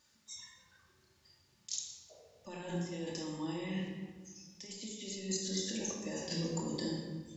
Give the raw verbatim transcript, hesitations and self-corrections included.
парад девятого мая тысяча девятьсот сорок пятого года.